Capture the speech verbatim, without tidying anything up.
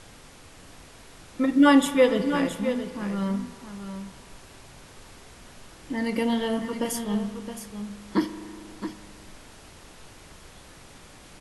Mit neuen Schwierigkeiten, aber eine generelle Verbesserung.